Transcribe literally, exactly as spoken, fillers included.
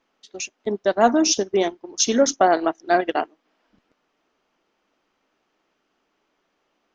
Estos enterrados servían como silos para almacenar grano.